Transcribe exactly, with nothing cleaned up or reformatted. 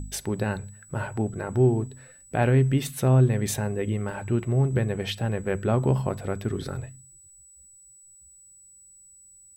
بودن محبوب نبود، برای بیست سال نویسندگی محدود موند به نوشتن وبلاگ و خاطرات روزانه.